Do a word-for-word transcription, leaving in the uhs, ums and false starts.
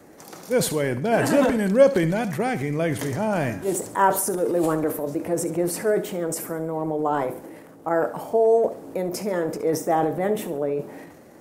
This way and that, zipping and ripping, not dragging legs behind. It's absolutely wonderful because it gives her a chance for a normal life. Our whole intent is that eventually